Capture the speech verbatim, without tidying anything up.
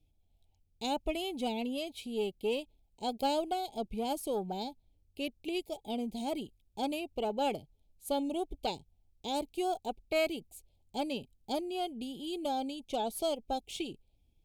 આપણે જાણીએ છીએ કે અગાઉના અભ્યાસોમાં કેટલીક અણધારી અને પ્રબળ સમરૂપતા આર્કિયોપ્ટેરિક્સ અને અન્ય ડીઈનોનીચોસૌર પક્ષી